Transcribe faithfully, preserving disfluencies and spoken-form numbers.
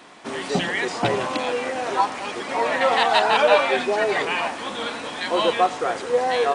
Are you serious? Oh, yeah. Oh, the bus driver. Yeah.